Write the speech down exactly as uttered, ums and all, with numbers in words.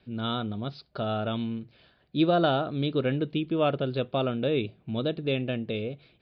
నా నమస్కారం. ఇవాళ మీకు రెండు తీపి వార్తలు చెప్పాలండోయ్. మొదటిదేంటంటే